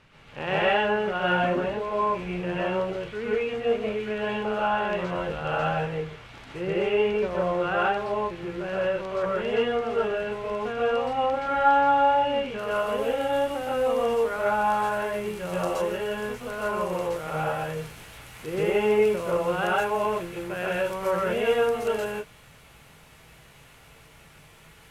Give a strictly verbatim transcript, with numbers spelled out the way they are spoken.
As I went walking down the street and he ran by my side, because I walked too fast for him, the little fellow cried, the little fellow cried, the little fellow cried, because I walked too fast for him, the little